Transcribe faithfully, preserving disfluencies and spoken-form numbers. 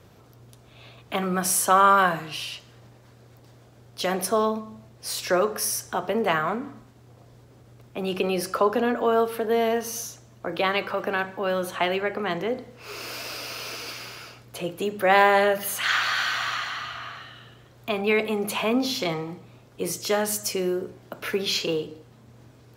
and massage. Gentle strokes up and down. And you can use coconut oil for this. Organic coconut oil is highly recommended. Take deep breaths. And your intention is just to appreciate